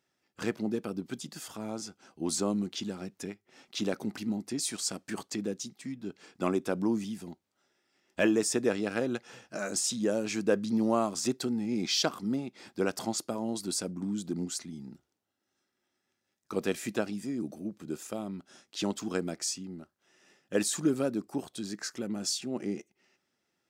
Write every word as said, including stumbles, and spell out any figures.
répondait par de petites phrases aux hommes qui l'arrêtaient, qui la complimentaient sur sa pureté d'attitude dans les tableaux vivants. Elle laissait derrière elle un sillage d'habits noirs étonnés et charmés de la transparence de sa blouse de mousseline. Quand elle fut arrivée au groupe de femmes qui entouraient Maxime, elle souleva de courtes exclamations et,